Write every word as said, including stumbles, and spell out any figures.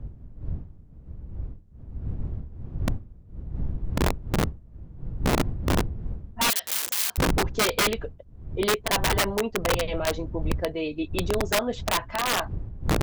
Porque ele, ele trabalha muito bem a imagem pública dele. E de uns anos pra cá,